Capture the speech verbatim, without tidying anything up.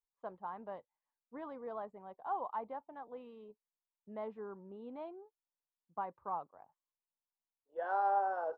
sometime, but really realizing like, oh, I definitely measure meaning by progress. Yes,